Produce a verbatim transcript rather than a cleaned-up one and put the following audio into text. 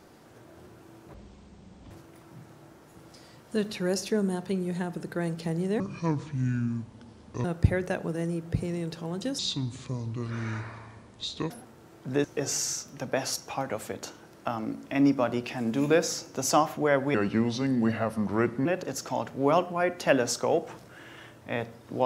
The terrestrial mapping you have of the Grand Canyon there, have you uh, uh, paired that with any paleontologists and found any stuff? This is the best part of it. Um, anybody can do this. The software we are using, we haven't written it. It's called Worldwide Telescope. It